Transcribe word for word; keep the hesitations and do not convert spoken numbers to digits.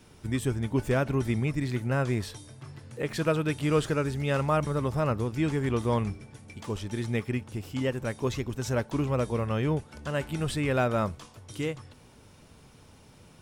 Διευθυντής του Εθνικού Θεάτρου Δημήτρης Λιγνάδης. Εξετάζονται κυρώσεις κατά της Μιανμάρ μετά το θάνατο δύο διαδηλωτών. είκοσι τρεις νεκροί και χίλια τετρακόσια είκοσι τέσσερα κρούσματα κορονοϊού ανακοίνωσε η Ελλάδα. Και